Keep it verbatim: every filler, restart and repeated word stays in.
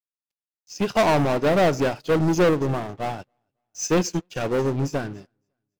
سیخ آماده رو از یخچال میذاره رو منقل، سه سوت کباب رو میزنه.